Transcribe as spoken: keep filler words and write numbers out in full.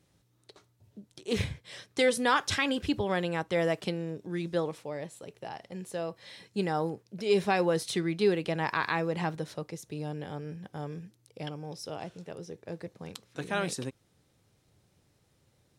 there's not tiny people running out there that can rebuild a forest like that. And so, you know, if I was to redo it again, I, I would have the focus be on, on um, animals. So I think that was a, a good point. That kind of makes me think.